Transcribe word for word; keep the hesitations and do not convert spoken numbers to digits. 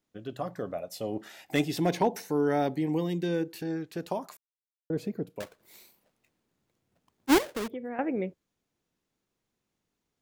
to talk to her about it. So thank you so much, Hope, for uh, being willing to, to, to talk for her Secrets book. Thank you for having me.